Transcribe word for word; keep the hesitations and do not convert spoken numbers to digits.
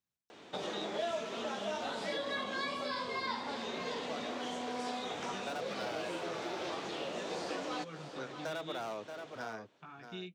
तरफ रहा हो हाँ कि